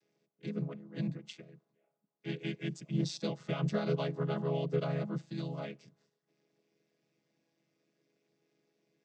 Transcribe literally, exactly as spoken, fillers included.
even when you're in good shape. It, it, it's, you still feel, I'm trying to like remember, well, did I ever feel like